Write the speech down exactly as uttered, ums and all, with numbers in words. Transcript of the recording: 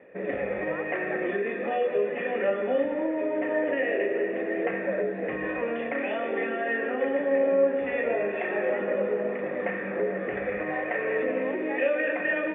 Io ricordo di un amore che cambia e non ci lascia.